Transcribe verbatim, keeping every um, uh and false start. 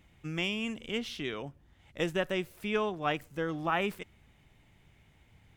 The main issue is that they feel like their life